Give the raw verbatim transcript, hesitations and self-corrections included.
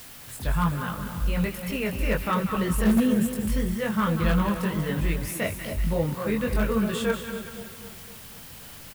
Hamnen. Enligt T T fann polisen minst tio handgranater i en ryggsäck. Bombskyddet har undersökt